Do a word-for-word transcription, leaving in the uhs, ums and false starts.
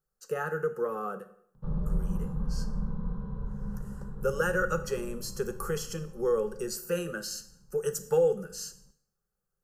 Scattered abroad, greetings. The letter of James to the Christian world is famous for its boldness.